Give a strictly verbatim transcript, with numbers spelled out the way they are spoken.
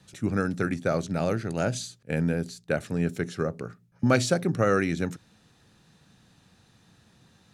two hundred thirty thousand dollars or less, and it's definitely a fixer-upper. My second priority is infrastructure.